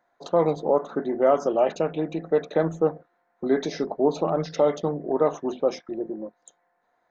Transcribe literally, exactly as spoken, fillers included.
Austragungsort für diverse Leichtathletik-Wettkämpfe, politische Großveranstaltungen oder Fußballspiele genutzt.